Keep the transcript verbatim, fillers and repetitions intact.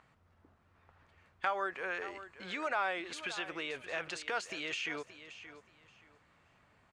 Howard, uh, Howard uh, you and I specifically have, have discussed the issue